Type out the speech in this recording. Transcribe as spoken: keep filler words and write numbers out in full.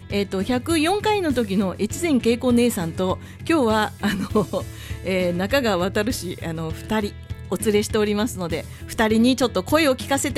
えー、とひゃくよんかいの時の越前恵子姉さんと今日はあの、えー、中川渡氏あのふたりお連れしておりますので、ふたりにちょっと声を聞かせて